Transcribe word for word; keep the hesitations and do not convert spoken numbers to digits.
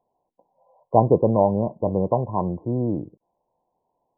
การจดจำนองเนี้ยจำเป็นต้องทำที่